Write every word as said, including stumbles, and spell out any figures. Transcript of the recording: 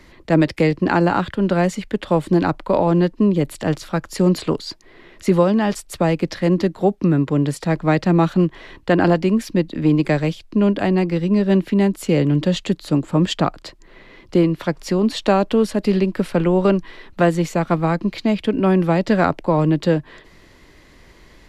Damit gelten alle achtunddreißig betroffenen Abgeordneten jetzt als fraktionslos. Sie wollen als zwei getrennte Gruppen im Bundestag weitermachen, dann allerdings mit weniger Rechten und einer geringeren finanziellen Unterstützung vom Staat. Den Fraktionsstatus hat die Linke verloren, weil sich Sahra Wagenknecht und neun weitere Abgeordnete